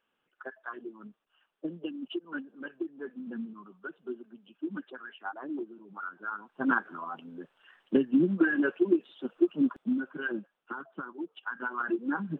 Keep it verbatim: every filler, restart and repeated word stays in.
ቀጣይ ሊሆን እንደሚችል መደንገግ እንደሚኖርበት በዝግጅቱ መጨረሻ ላይ ወይዘሮ መዓዛ ተናግረዋል። ለዚህም በዕለቱ የተሰጡት ምክረ ሀሳቦች አዳባሪና